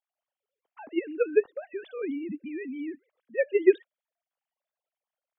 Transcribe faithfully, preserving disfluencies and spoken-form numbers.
haciendo el despacioso ir y venir de aquellos